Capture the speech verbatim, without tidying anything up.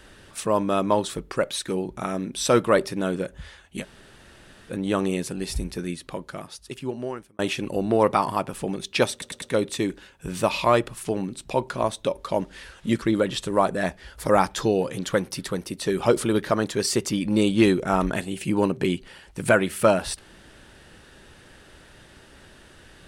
from uh, Molesford Prep School. Um, so great to know that yeah, and young ears are listening to these podcasts. If you want more information or more about high performance, just go to the high performance podcast dot com. You can re-register right there for our tour in twenty twenty-two. Hopefully we're coming to a city near you, um, and if you want to be the very first